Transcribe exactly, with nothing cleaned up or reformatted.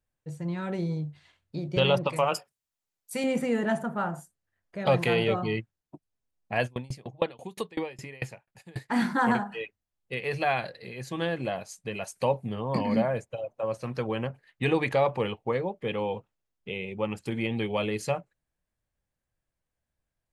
el señor y, y ¿De las tienen que... tofás? Sí, sí, de Last of Us, que me Ok, encantó. ok. Ah, es buenísimo. Bueno, justo te iba a decir esa, porque eh, es la, es una de las de las top, ¿no? Ahora está, está bastante buena. Yo la ubicaba por el juego, pero eh, bueno, estoy viendo igual esa.